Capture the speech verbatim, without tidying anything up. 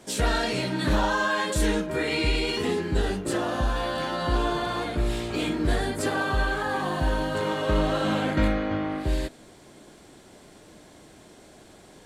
Trying hard to breathe in the dark, in the dark.